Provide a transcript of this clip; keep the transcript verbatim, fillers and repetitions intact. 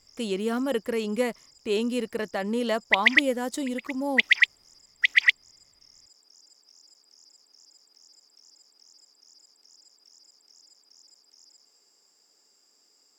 விளக்கு எரியாம இருக்குற இங்க தேங்கி இருக்குற தண்ணில பாம்பு ஏதாச்சும் இருக்குமோ?